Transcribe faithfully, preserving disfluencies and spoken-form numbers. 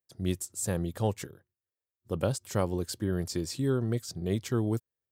meets Sami culture. The best travel experiences here mix nature with